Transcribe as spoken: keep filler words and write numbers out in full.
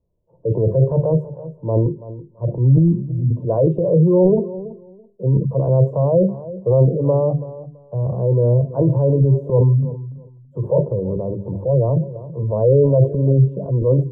Welchen Effekt hat das? Man hat nie die gleiche Erhöhung in, von einer Zahl, sondern immer äh, eine anteilige zum, zum Vorperiode, also zum Vorjahr, weil natürlich ansonsten